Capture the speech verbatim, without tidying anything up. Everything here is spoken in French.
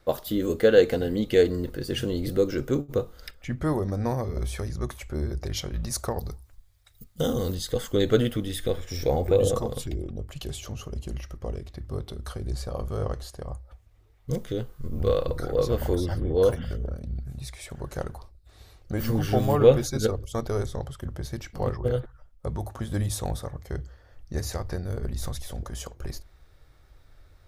Partie vocale avec un ami qui a une PlayStation et une Xbox, je peux ou pas? Tu peux, ouais, maintenant euh, sur Xbox, tu peux télécharger Discord. Ah, Discord, je connais pas du tout Discord, parce que je suis vraiment Le pas. Discord, c'est une application sur laquelle tu peux parler avec tes potes, euh, créer des serveurs, et cetera. Ok, bah, Donc euh, ouais, ça, bah faut que ça je vois. crée une, une discussion vocale, quoi. Mais du Faut que coup, je pour moi, le vois. P C, c'est plus intéressant, parce que le P C, tu pourras jouer Ouais. à beaucoup plus de licences, alors que il y a certaines euh, licences qui sont que sur PlayStation.